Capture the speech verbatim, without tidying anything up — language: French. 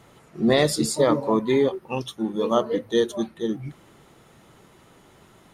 Mais si c'est accordé, on trouvera peut-être quelque